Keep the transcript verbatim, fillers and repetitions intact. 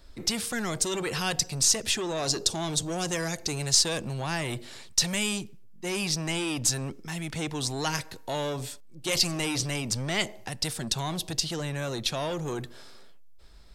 different, or it's a little bit hard to conceptualise at times why they're acting in a certain way. To me, these needs and maybe people's lack of getting these needs met at different times, particularly in early childhood,